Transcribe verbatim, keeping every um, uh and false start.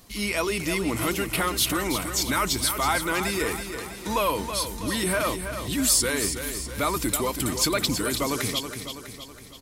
E L E D one hundred count string lights, now just five ninety-eight. Lowe's, we help, you save. Valid through twelve three. Selection varies by location.